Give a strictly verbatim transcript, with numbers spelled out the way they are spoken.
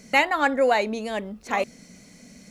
แน่นอนรวยมีเงินใช้